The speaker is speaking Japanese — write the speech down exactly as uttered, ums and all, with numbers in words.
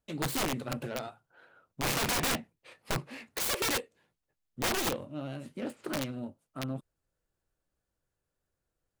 ごしゅうねんとかなったから、もうね、癖で、やばいよ。やつとかね、もう、あの、